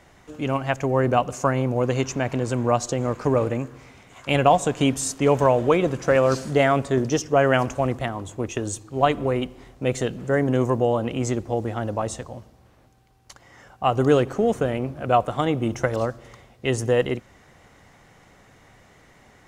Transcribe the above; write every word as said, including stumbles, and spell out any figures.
You don't have to worry about the frame or the hitch mechanism rusting or corroding. And it also keeps the overall weight of the trailer down to just right around twenty pounds, which is lightweight, makes it very maneuverable and easy to pull behind a bicycle. Uh, the really cool thing about the Honeybee trailer is that it